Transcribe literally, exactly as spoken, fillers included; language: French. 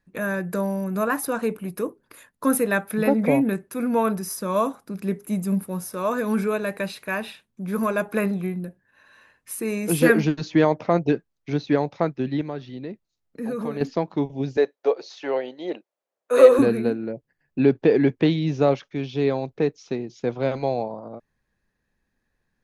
euh, dans, dans la soirée plutôt. Quand c'est la pleine D'accord. lune, tout le monde sort, toutes les petites enfants sortent et on joue à la cache-cache durant la pleine lune. C'est, c'est Je, un- je suis en train de, je suis en train de l'imaginer en Oui. connaissant que vous êtes do- sur une île. Et Oh le, le, oui. le, le pa- le paysage que j'ai en tête, c'est, c'est vraiment